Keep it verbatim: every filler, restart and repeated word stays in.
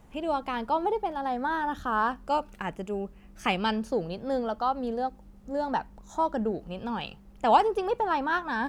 ให้ดูอาการก็ไม่ได้เป็นอะไรมากนะคะก็อาจจะดูไขมันสูงนิดนึงแล้วก็มีเรื่องเรื่องแบบข้อกระดูกนิดหน่อยแต่ว่าจริงๆไม่เป็นไรมากนะ